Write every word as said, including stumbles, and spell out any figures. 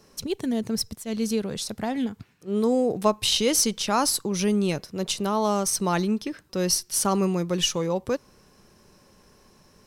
СМИ ты на этом специализируешься, правильно? Ну, вообще сейчас уже нет. Начинала с маленьких, то есть самый мой большой опыт.